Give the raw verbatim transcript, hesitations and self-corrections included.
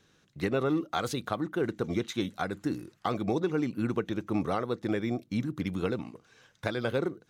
general அரசை கவிழ்க்க எடுத்த முயற்சியை அடுத்து அங்கு மோதல்களில் ஈடுபட்டிருக்கும் இராணுவத்தினரின் இரு பிரிவுகளும் தலைநகர்